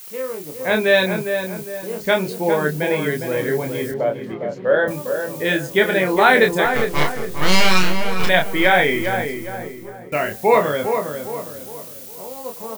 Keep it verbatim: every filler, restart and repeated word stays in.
And then, and then, and then comes forward many years later when he's about to be confirmed, is given a lie detector. An F B I agent. Sorry, former.